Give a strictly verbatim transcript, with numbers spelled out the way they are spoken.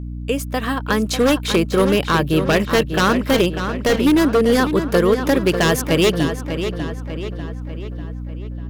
इस तरह अनछुए क्षेत्रों में आगे बढ़कर काम करें, तभी न दुनिया उत्तरोत्तर विकास करेगी।